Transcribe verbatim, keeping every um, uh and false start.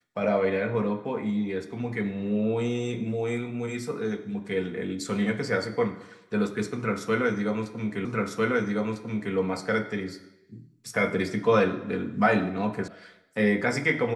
para bailar el joropo y es como que muy, muy, muy, so- eh, como que el, el sonido que se hace con de los pies contra el suelo es digamos como que contra el suelo es digamos como que lo más caracteris- característico del, del baile, ¿no? Que es eh, casi que como